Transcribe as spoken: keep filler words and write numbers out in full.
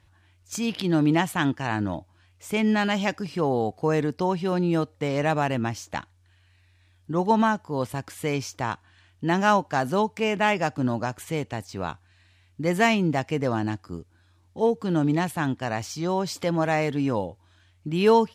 地域の皆さんからのせんななひゃくひょうを超える投票によって選ばれました。ロゴマークを作成した長岡造形大学の学生たちは、デザインだけではなく、多くの皆さんから使用してもらえるよう、利用